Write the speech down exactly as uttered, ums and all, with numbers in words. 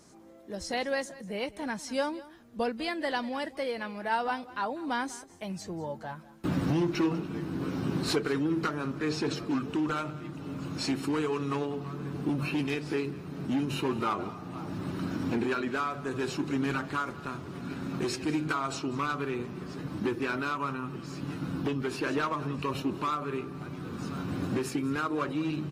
Los héroes de esta nación volvían de la muerte y enamoraban aún más en su boca. Muchos se preguntan ante esa escultura si fue o no un jinete y un soldado. En realidad, desde su primera carta, escrita a su madre desde Anábana, donde se hallaba junto a su padre, designado allí